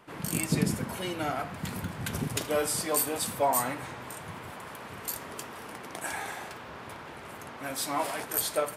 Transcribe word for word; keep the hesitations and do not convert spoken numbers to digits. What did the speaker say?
easiest to clean up. It does seal just fine. And it's not like this stuff